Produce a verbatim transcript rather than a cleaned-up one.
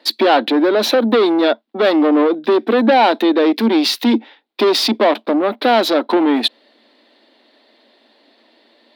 spiagge della Sardegna vengono depredate dai turisti che si portano a casa come